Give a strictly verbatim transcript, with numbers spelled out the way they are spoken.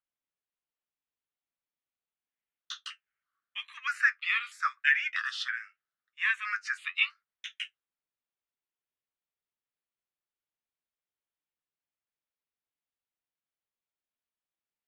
Uku bisa biyar sau ɗari da ashirin ya zama casa'in?